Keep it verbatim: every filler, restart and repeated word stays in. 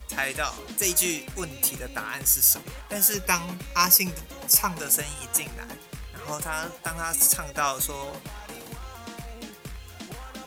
猜到这一句问题的答案是什么。但是当阿信唱的声音一进来，然后他当他唱到说